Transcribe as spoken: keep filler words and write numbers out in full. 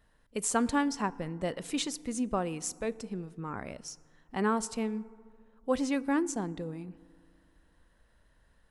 It sometimes happened that officious busybodies spoke to him of Marius and asked him, "What is your grandson doing?"